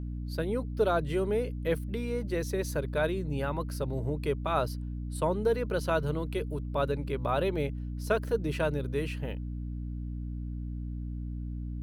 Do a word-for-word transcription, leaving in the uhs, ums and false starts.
संयुक्त राज्यों में एफ़डीए जैसे सरकारी नियामक समूहों के पास सौंदर्य प्रसाधनों के उत्पादन के बारे में सख्त दिशानिर्देश हैं।